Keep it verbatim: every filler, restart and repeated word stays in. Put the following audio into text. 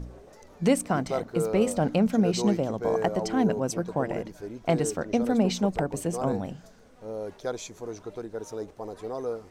This content is based on information available at the time it was recorded and is for informational purposes only. Chiar și fără jucătorii care sunt la echipa națională,